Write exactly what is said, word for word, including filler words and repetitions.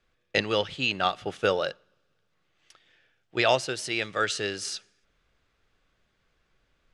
And will he not fulfill it? We also see in verses